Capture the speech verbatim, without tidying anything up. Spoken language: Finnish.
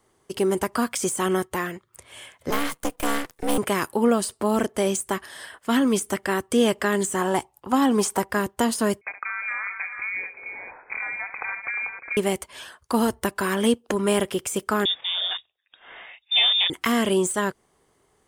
kaksikymmentäkaksi sanotaan, lähtekää, menkää ulos porteista, valmistakaa tie kansalle, valmistakaa tasoittakaa kivet, kohottakaa lippumerkiksi kansan ääriin saakka.